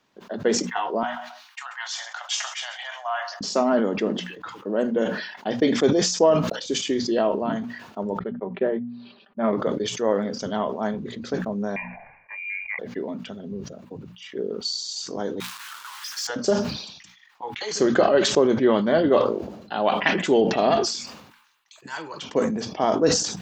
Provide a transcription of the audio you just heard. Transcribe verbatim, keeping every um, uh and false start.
a basic outline? Do you want to be able to see the construction and headlines inside, or do you want to be a quick render? I think for this one, let's just choose the outline and we'll click OK. Now we've got this drawing, it's an outline. We can click on there if you want. Trying to move that forward just slightly to the center. Okay, so we've got our exploded view on there. We've got our actual parts. Now we want to put in this part list.